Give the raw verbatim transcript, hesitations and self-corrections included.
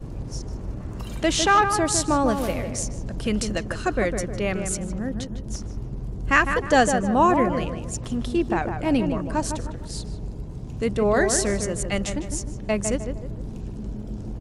The shops are small affairs, akin to the cupboards of Damascene merchants. Half a dozen modern ladies can keep out any more customers. The door serves as entrance, exit,